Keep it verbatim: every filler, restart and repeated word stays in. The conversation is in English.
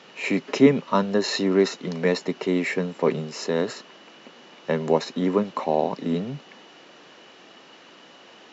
she came under serious investigation for incest and was even called in